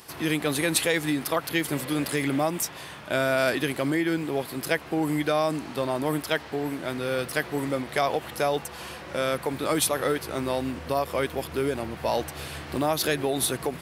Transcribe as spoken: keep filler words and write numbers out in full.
Iedereen kan zich inschrijven die een tractor heeft en voldoet aan het reglement. Uh, iedereen kan meedoen, er wordt een trekpoging gedaan, daarna nog een trekpoging en de trekpoging bij elkaar opgeteld. Uh, komt een uitslag uit en dan daaruit wordt de winnaar bepaald. Daarnaast rijdt bij ons de